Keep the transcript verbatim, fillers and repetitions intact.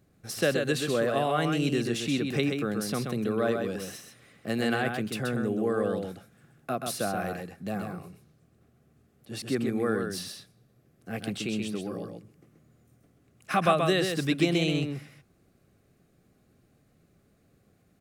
said it this way, all I need is a sheet of paper and something to write with, and then I can turn the world upside down. Just give me words. I can change the world. How about this, the beginning